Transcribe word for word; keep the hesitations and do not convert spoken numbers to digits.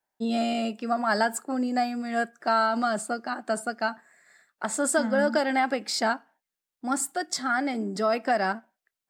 नाहीये किंवा मलाच कोणी नाही मिळत का? मग असं का? तसं का? असं सगळं हं. करण्यापेक्षा मस्त छान एन्जॉय करा.